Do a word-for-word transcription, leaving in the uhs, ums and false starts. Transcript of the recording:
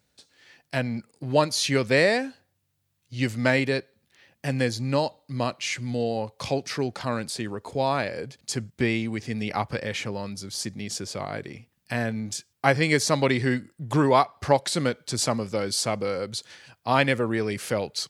And once you're there, you've made it, and there's not much more cultural currency required to be within the upper echelons of Sydney society. And I think as somebody who grew up proximate to some of those suburbs, I never really felt